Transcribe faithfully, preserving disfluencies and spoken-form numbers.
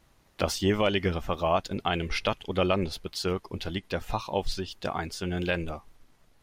Das jeweilige Referat in einem Stadt- oder Landesbezirk unterliegt der Fachaufsicht der einzelnen Länder.